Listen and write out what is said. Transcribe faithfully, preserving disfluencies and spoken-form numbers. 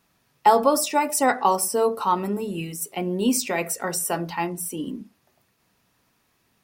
Elbow strikes are also commonly used, and knee strikes are sometimes seen.